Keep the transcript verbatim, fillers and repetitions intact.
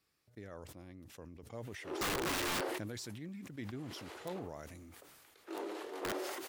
happy hour thing from the publishers, and they said, you need to be doing some co-writing.